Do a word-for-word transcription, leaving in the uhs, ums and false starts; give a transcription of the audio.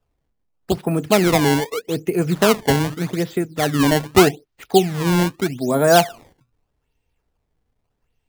Pô, ficou muito maneiro mesmo. Eu, eu, eu vi tanto tempo, não, não queria ser dado, mas, pô, ficou muito boa. A galera